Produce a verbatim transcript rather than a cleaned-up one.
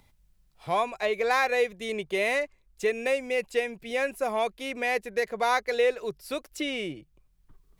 हम अगिला रविदिनकेँ चेन्नईमे चैंपियंस हॉकी मैच देखबाक लेल उत्सुक छी।